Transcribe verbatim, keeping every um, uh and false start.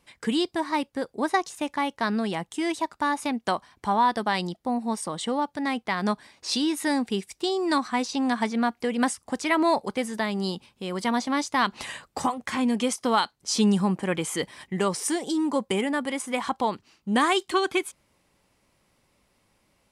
クリープハイプ尾崎世界観の野球 ひゃくパーセント パワードバイ日本放送ショーアップナイターのシーズンじゅうごの配信が始まっております。こちらもお手伝いに、えー、お邪魔しました。今回のゲストは新日本プロレスロスインゴベルナブレスでハポン内藤哲也